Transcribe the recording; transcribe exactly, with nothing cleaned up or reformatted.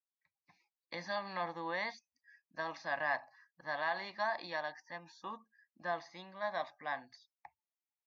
És al nord-oest del Serrat de l'Àliga i a l'extrem sud del Cingle dels Plans.